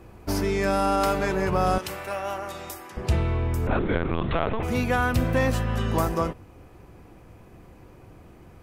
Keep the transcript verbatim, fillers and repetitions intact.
Me levanta. Has derrotado gigantes cuando